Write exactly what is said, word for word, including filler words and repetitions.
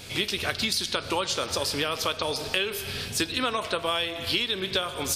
wirklich aktivste Stadt Deutschlands aus dem Jahre zweitausendelf sind immer noch dabei, jeden Mittag um